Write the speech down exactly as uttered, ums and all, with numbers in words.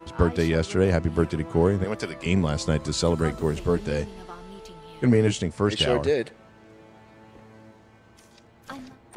His birthday yesterday. Happy birthday to Corey. They went to the game last night to celebrate Corey's birthday. Gonna be an interesting first hour. They sure did.